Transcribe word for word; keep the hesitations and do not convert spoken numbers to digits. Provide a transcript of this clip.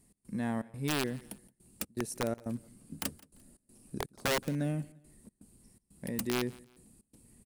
Now right here, just um, there's a clip in there. What I do,